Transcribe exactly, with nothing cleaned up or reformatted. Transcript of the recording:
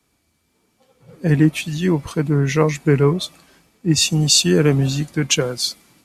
Elle étudie auprès de George Bellows et s'initie à la musique de jazz.